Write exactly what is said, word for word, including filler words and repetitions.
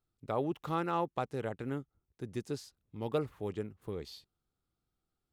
داؤد خان آو پتہٕ رٹنہٕ تہٕ دِژٕس مو٘غل فوجن پھٲنٛسہِ ۔